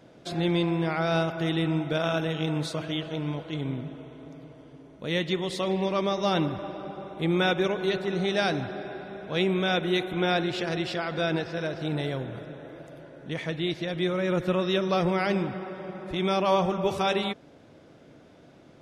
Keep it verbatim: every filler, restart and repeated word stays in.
مسلم عاقل بالغ صحيح مقيم. ويجب صوم رمضان إما برؤية الهلال وإما بإكمال شهر شعبان ثلاثين يوما، لحديث أبي هريرة رضي الله عنه فيما رواه البخاري